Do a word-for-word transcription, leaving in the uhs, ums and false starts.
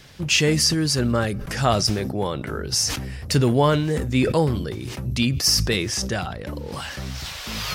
Chasers and my cosmic wanderers, to the one, the only, Deep Space Dial.